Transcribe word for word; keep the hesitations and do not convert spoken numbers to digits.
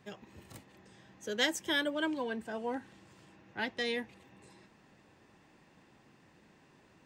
Yep. So that's kind of what I'm going for right there.